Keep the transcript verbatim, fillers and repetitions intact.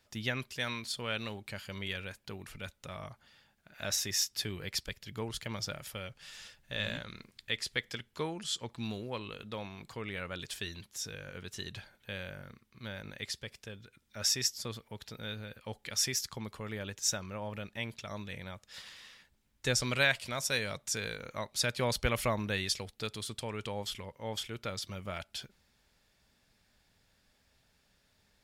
Egentligen så är nog kanske mer rätt ord för detta assist to expected goals kan man säga. För eh, mm. expected goals och mål, de korrelerar väldigt fint eh, över tid. Eh, men expected assist och, och assist kommer korrelera lite sämre av den enkla anledningen att det som räknas är ju att ja, säg att jag spelar fram dig i slottet och så tar du ett avslut, avslut där som är värt